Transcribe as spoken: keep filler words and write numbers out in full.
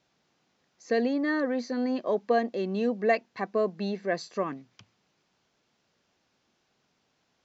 Selina recently opened A New Black Pepper Beef Restaurant